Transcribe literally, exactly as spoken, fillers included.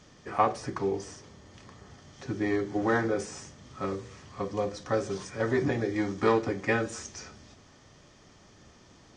obstacles to the awareness of, of love's presence. Everything that you've built against